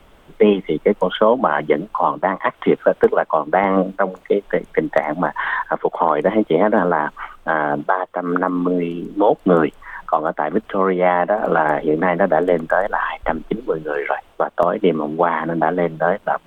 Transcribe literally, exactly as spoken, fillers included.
đây thì cái con số mà vẫn còn đang active, tức là còn đang trong cái tình trạng mà phục hồi đó anh chị, đó là à, ba trăm năm mươi mốt người. Còn ở tại Victoria đó là hiện nay nó đã lên tới là hai trăm chín mươi người rồi, và tối đêm hôm qua nó đã lên tới là